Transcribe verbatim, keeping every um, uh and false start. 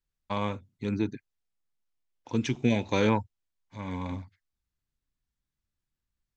아, 연세대 건축공학과요? 아,